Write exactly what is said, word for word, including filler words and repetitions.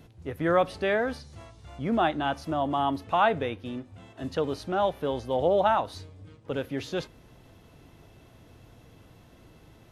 If you're upstairs, you might not smell Mom's pie baking until the smell fills the whole house. But if your sister